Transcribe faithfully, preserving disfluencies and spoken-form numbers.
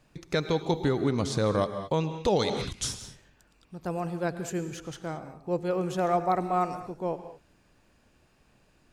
Pitkään tuo Kuopion uimaseura on toiminut? No, tämä on hyvä kysymys, koska Kuopion uimaseura on varmaan koko